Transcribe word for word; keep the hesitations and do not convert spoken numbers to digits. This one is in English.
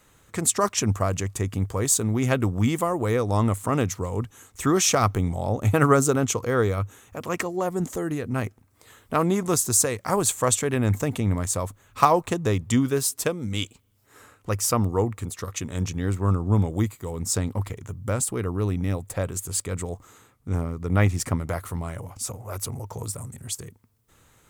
construction project taking place, and we had to weave our way along a frontage road through a shopping mall and a residential area at like eleven thirty at night. Now, needless to say, I was frustrated and thinking to myself, how could they do this to me? Like some road construction engineers were in a room a week ago and saying, okay, the best way to really nail Ted is to schedule uh, the night he's coming back from Iowa. So that's when we'll close down the interstate.